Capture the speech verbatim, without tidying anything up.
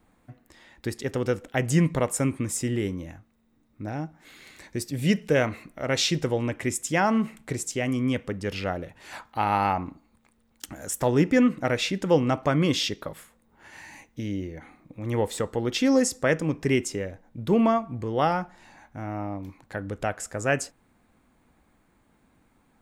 То есть это вот этот один процент населения, да. То есть Витте рассчитывал на крестьян, крестьяне не поддержали, а Столыпин рассчитывал на помещиков, и у него все получилось, поэтому Третья Дума была, как бы так сказать,